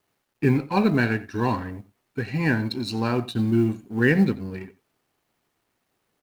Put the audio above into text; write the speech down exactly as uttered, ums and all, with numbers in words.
In automatic drawing, the hand is allowed to move randomly